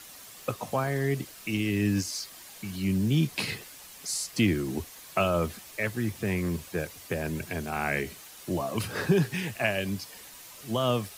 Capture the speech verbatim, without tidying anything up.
acquired is unique stew of everything that Ben and I love and love